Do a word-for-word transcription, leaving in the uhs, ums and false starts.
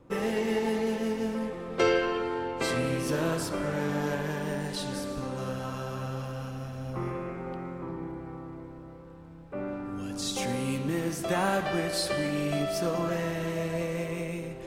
Jesus' precious blood. What stream is that which sweeps away